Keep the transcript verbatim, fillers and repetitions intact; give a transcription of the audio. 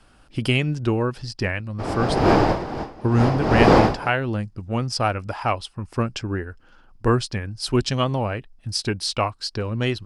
He gained the door of his den on the first landing, a room that ran the entire length of one side of the house from front to rear, burst in, switching on the light, and stood stock still in amazement.